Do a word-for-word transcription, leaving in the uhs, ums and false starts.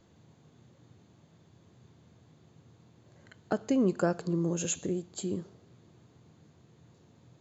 а ты никак не можешь прийти